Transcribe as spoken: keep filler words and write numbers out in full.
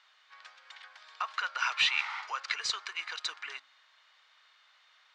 abka dahabshiil waad kala soo tagi karto play